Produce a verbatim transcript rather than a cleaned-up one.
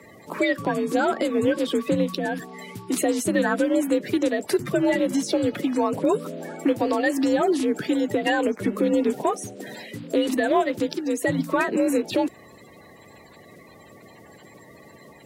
Queer parisien est venu réchauffer les cœurs. Il s'agissait de la remise des prix de la toute première édition du prix Goncourt, le pendant lesbien du prix littéraire le plus connu de France. Et évidemment, avec l'équipe de Saliquoi, nous étions